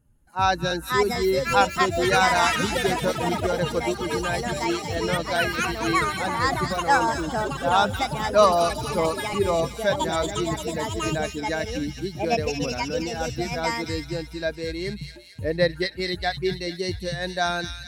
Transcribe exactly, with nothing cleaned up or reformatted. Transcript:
Ajansi oye afedi yara hije to hijore ko dudu dina hiji eno kai hiji ande tubana do to kiro fedda hiji sila sila tijati hijore umura noni afedi hiji region tila berim ender jedire jabbinde jeyte endan